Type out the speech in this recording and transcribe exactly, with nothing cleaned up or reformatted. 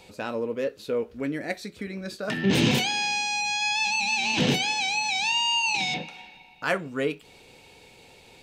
sound a little bit. So when you're executing this stuff, I rake